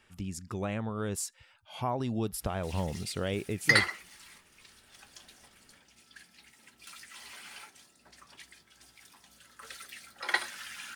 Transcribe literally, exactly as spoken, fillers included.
these glamorous Hollywood style homes, right? It's like